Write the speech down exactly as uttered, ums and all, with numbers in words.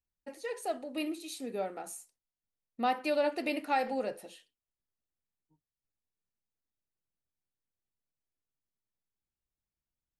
yaratacaksa bu benim hiç işimi görmez. Maddi olarak da beni kayba uğratır.